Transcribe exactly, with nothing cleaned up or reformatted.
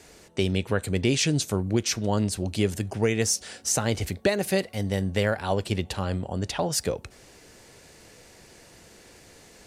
They make recommendations for which ones will give the greatest scientific benefit and then their allocated time on the telescope.